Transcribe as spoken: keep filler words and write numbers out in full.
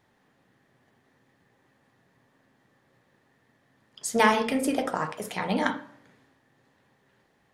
So now you can see the clock is counting up.